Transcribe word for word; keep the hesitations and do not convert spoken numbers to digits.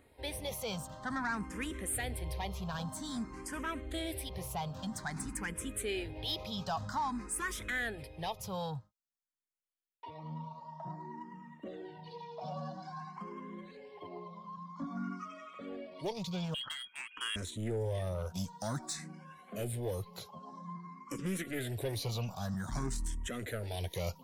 Businesses from around three percent in twenty nineteen to around thirty percent in twenty twenty-two. bp.com slash and, not or. Welcome to the New York. You are the art of work. With music, news, and criticism, I'm your host, John Caramonica.